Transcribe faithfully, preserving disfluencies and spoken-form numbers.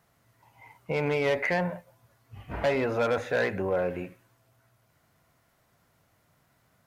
Imi yakan ay yeẓra Saɛid Waɛli.